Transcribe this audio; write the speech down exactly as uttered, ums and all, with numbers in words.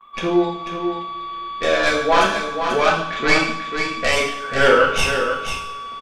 two, two, uh, one, one, three, three, eight hertz.